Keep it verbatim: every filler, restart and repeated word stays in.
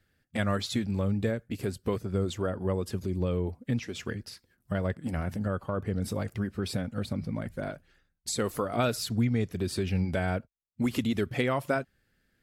and our student loan debt, because both of those were at relatively low interest rates, right? Like, you know, I think our car payments are like three percent or something like that. So for us, we made the decision that we could either pay off that